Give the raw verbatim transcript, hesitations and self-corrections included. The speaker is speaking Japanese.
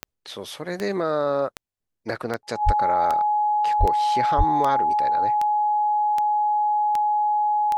そう、それでまあ、亡くなっちゃったから、結構批判もあるみたいなね。